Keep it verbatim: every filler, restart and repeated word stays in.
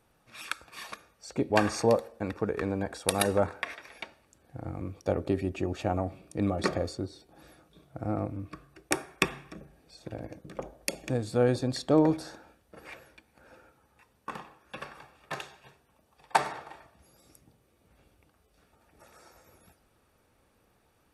skip one slot and put it in the next one over. Um, that'll give you dual channel in most cases. Um, so there's those installed.